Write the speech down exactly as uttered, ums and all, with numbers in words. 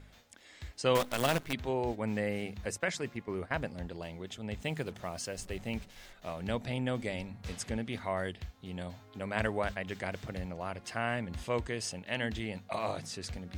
So a lot of people, when they, especially people who haven't learned a language, when they think of the process, they think, oh, no pain, no gain. It's going to be hard. You know, no matter what, I just got to put in a lot of time and focus and energy, and oh, it's just going to be